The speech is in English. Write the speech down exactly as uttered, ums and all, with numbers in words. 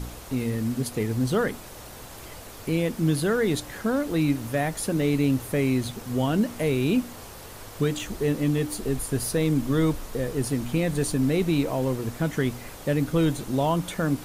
in the state of Missouri. And Missouri is currently vaccinating phase one A, which, and it's it's the same group as in Kansas and maybe all over the country. That includes long-term